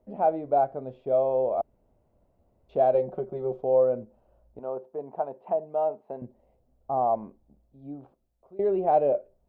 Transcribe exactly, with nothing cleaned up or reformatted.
to have you back on the show. Uh, chatting quickly before, and you know, it's been kind of ten months, and um, you've clearly had a